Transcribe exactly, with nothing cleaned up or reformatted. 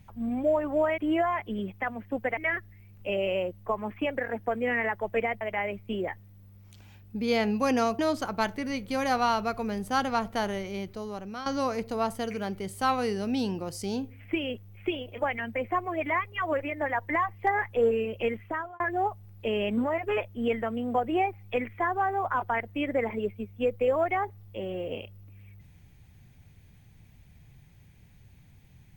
muy buena y estamos súper eh, como siempre respondieron a la cooperativa agradecida. Bien, bueno, ¿a partir de qué hora va, va a comenzar? ¿Va a estar eh, todo armado? ¿Esto va a ser durante sábado y domingo, sí? Sí, sí, bueno, empezamos el año volviendo a la plaza eh, el sábado eh, nueve y el domingo diez. El sábado a partir de las diecisiete horas, eh,